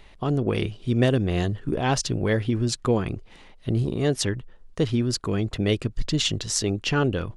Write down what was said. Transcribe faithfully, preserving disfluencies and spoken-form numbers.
On the way, he met a man who asked him where he was going, and he answered that he was going to make a petition to sing Chando.